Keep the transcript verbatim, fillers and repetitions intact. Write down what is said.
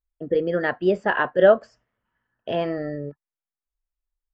imprimir una pieza aprox en